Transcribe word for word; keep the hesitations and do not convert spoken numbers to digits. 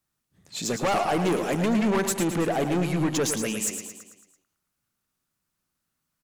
She's like, well, I knew. I knew you weren't stupid. I knew you were just lazy.